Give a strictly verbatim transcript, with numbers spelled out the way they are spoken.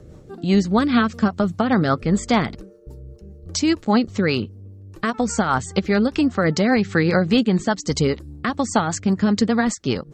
Use one half cup of buttermilk instead. two point three. Applesauce. If you're looking for a dairy-free or vegan substitute, applesauce can come to the rescue.